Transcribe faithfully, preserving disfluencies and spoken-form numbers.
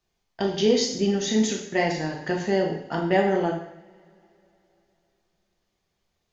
El gest d'innocent sorpresa que feu en veure la